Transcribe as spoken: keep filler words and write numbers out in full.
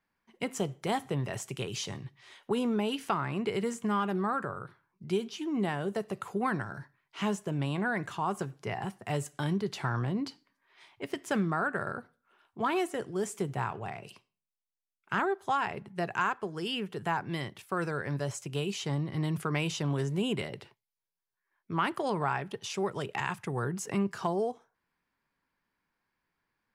It's a death investigation. We may find it is not a murder. Did you know that the coroner has the manner and cause of death as undetermined? If it's a murder, why is it listed that way? I replied that I believed that meant further investigation and information was needed. Michael arrived shortly afterwards, and Cole